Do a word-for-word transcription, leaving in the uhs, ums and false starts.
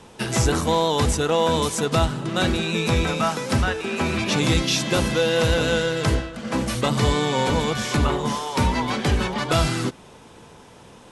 ز خاطرات بهمنی که یک دفعه بهار شد.